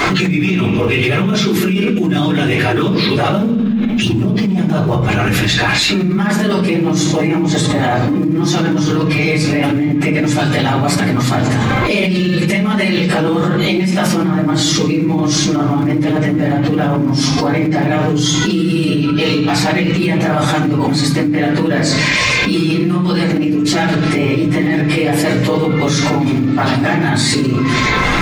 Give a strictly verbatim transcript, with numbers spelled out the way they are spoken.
que vivieron porque llegaron a sufrir una ola de calor, sudaban y no tenían agua para refrescarse. Más de lo que nos podíamos esperar. No sabemos lo que es realmente que nos falte el agua hasta que nos falta. El tema del calor, en esta zona además subimos normalmente la temperatura a unos cuarenta grados y el pasar el día trabajando con esas temperaturas y no poder ni ducharte y tener que hacer todo pues con palanganas y